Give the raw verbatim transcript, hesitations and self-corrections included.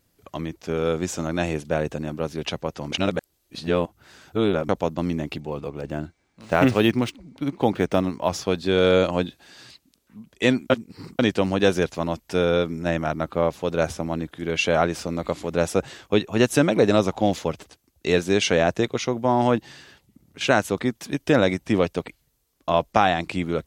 amit viszonylag nehéz beállítani a brazil csapaton. És ugye a csapatban mindenki boldog legyen. Tehát, hogy itt most konkrétan az, hogy, hogy én tanítom, hogy ezért van ott Neymarnak a fodrásza, manikűröse, Alissonnak a fodrásza, hogy, hogy egyszerűen meglegyen az a komfort érzés a játékosokban, hogy srácok, itt, itt tényleg itt ti vagytok a pályán kívül